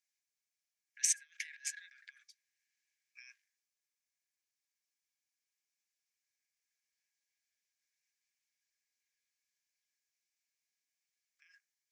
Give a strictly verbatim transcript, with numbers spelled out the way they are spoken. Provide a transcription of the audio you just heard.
بس دوت هيبقى سامبل برضه. اه اه